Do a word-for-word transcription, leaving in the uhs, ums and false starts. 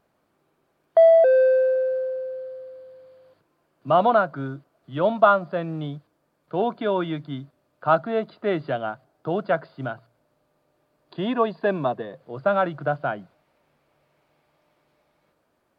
まもなくよんばん線に東京行き各駅停車が到着します。黄色い線までお下がりください。